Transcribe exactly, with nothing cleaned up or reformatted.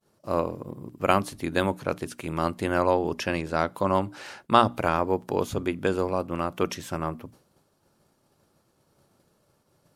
v rámci tých demokratických mantinelov určených zákonom má právo pôsobiť bez ohľadu na to, či sa nám to